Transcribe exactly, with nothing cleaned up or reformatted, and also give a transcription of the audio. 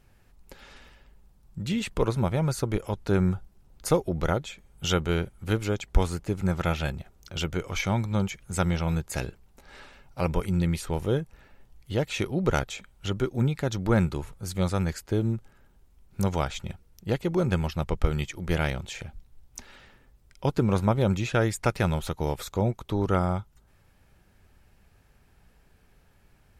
Dziś porozmawiamy sobie o tym, co ubrać, żeby wywrzeć pozytywne wrażenie, żeby osiągnąć zamierzony cel. Albo innymi słowy, jak się ubrać, żeby unikać błędów związanych z tym, no właśnie, jakie błędy można popełnić ubierając się. O tym rozmawiam dzisiaj z Tatianą Sokołowską, która